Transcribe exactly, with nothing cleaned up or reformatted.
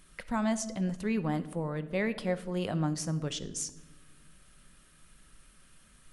promised, and the three went forward very carefully amongst some bushes.